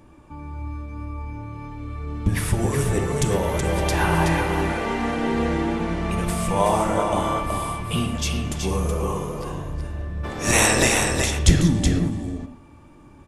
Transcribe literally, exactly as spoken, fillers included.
Before the dawn of time, in a far-off ancient world, there lived two